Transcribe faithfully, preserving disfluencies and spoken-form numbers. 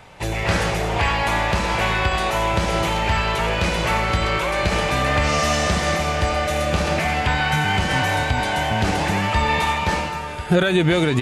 Радио Beograd